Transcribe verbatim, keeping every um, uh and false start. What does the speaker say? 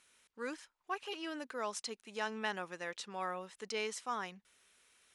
Ruth, why can't you and the girls take the young men over there tomorrow if the day is fine?